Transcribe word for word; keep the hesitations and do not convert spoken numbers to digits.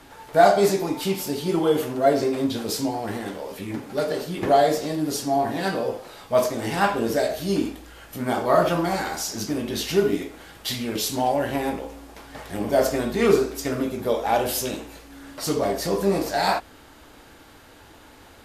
That basically keeps the heat away from rising into the smaller handle. If you let the heat rise into the smaller handle, what's going to happen is that heat from that larger mass is going to distribute to your smaller handle. And what that's going to do is it's going to make it go out of sync. So by tilting its at